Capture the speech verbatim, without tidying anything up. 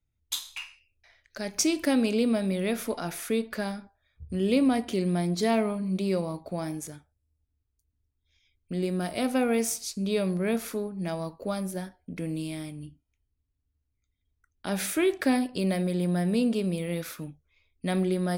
Katika milima mirefu Afrika, mlima Kilimanjaro ndio wa kwanza. Mlima Everest ndio mrefu na wa kwanza duniani. Afrika ina milima mingi mirefu na mlima